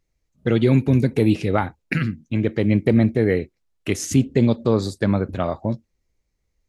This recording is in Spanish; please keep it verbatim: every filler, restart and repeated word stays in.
Pero llegó un punto en que dije, va, independientemente de que sí tengo todos esos temas de trabajo,